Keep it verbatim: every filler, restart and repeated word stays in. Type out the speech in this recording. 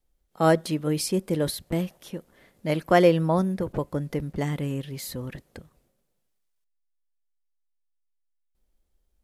Oggi voi siete lo specchio nel quale il mondo può contemplare il risorto.